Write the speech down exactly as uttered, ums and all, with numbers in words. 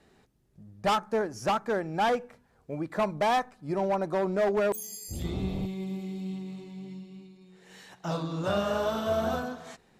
Doctor Zakir Naik. When we come back, you don't want to go nowhere. Allah.